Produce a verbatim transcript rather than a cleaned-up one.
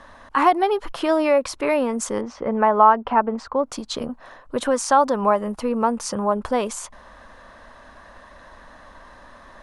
I had many peculiar experiences in my log cabin school teaching, which was seldom more than three months in one place.